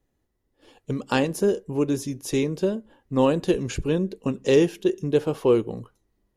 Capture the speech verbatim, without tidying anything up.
Im Einzel wurde sie Zehnte, Neunte im Sprint und Elfte in der Verfolgung.